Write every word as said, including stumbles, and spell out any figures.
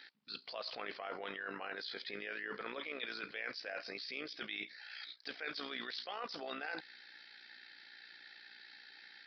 plus twenty-five one year and minus fifteen the other year, but I'm looking at his advanced stats, and he seems to be defensively responsible, and that